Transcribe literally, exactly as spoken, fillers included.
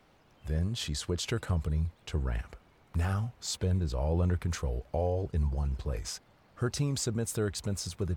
Then she switched her company to Ramp. Now, spend is all under control, all in one place. Her team submits their expenses with a